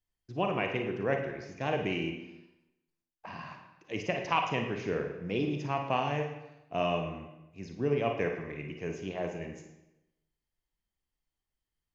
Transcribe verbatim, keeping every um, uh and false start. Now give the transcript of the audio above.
He's one of my favorite directors. He's got to be, ah, he's top ten for sure, maybe top five. Um, he's really up there for me because he has an